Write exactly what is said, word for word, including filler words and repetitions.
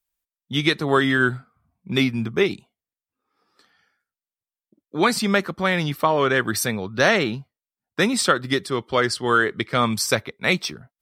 you get to where you're needing to be. Once you make a plan and you follow it every single day, then you start to get to a place where it becomes second nature.